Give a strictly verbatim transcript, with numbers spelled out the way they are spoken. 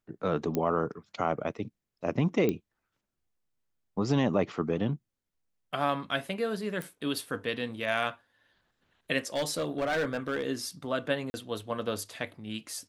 uh, the water tribe. I think I think they wasn't it like forbidden? Um, I think it was either it was forbidden, yeah. And it's also what I remember is bloodbending is was one of those techniques